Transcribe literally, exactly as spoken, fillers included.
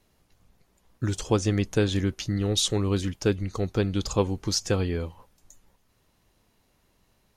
Le troisième étage et le pignon sont le résultat d'une campagne de travaux postérieure.